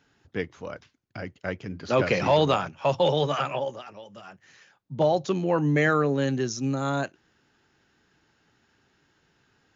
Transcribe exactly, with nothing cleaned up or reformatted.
Bigfoot. I, I can discuss. Okay, hold on. Hold on, hold on, hold on. Baltimore, Maryland is not